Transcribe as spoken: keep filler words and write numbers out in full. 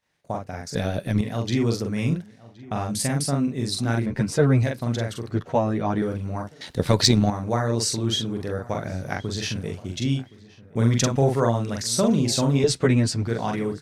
quad backs. Uh, I mean, L G was the main. Um, Samsung is not even considering headphone jacks with good quality audio anymore. They're focusing more on wireless solution with their uh, acquisition of A K G. When we jump over on like Sony, Sony is putting in some good audio